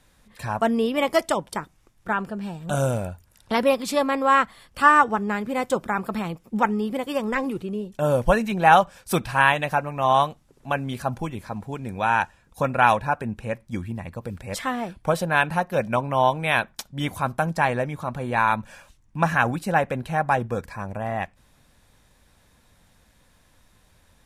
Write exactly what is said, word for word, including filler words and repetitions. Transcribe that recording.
วันนี้พี่นัทก็จบจากรามคำแหงและพี่นัทก็เชื่อมั่นว่าถ้าวันนั้นพี่นัทจบรามคำแหงวันนี้พี่นัทก็ยังนั่งอยู่ที่นี่เออเพราะจริงๆแล้วสุดท้ายนะครับน้องๆมันมีคำพูดอีกคำพูดหนึ่งว่าคนเราถ้าเป็นเพชรอยู่ที่ไหนก็เป็นเพชรเพราะฉะนั้นถ้าเกิดน้องๆเนี่ยมีความตั้งใจและมีความพยายามมหาวิทยาลัยเป็นแค่ใบเบิกทางแรก